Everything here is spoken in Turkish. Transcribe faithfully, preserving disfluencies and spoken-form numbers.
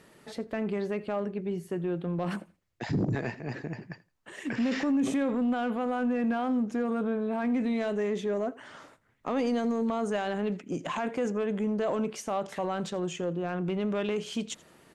Gerçekten gerizekalı gibi hissediyordum bazen. Ne konuşuyor bunlar falan diye, ne anlatıyorlar, hangi dünyada yaşıyorlar. Ama inanılmaz yani, hani herkes böyle günde on iki saat falan çalışıyordu. Yani benim böyle hiç